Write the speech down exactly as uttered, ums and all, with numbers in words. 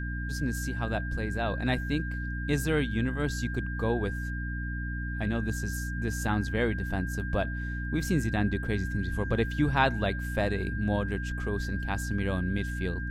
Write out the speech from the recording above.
interesting to see how that plays out. And I think, is there a universe you could go with? I know this is this sounds very defensive, but we've seen Zidane do crazy things before. But if you had like Fede, Modric, Kroos, and Casemiro in midfield,